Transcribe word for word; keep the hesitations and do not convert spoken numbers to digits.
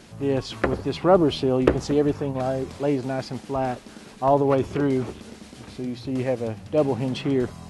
this with this rubber seal, you can see everything lay, lays nice and flat all the way through. So you see you have a double hinge here